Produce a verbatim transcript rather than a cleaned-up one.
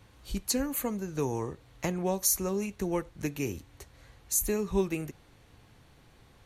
He turned from the door and walked slowly toward the gate, still holding the